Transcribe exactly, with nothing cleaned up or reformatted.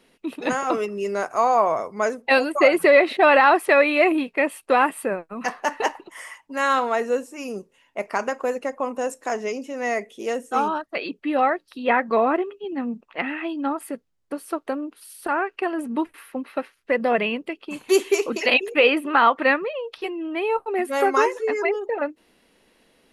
Não, menina, ó, mas Eu não sei se eu ia chorar ou se eu ia rir com a situação. não, mas assim, é cada coisa que acontece com a gente, né? Aqui, assim, Nossa, e pior que agora, menina. Ai, nossa, eu tô soltando só aquelas bufunfas fedorentas que o trem fez mal pra mim, que nem eu mesmo já tô agui- imagino. aguentando.